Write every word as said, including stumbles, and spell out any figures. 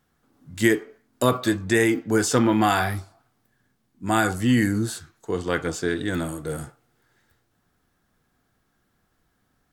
get up to date with some of my my views. Of course, like I said, you know, the